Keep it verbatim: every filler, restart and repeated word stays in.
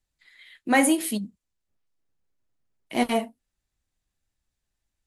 Mas enfim, é.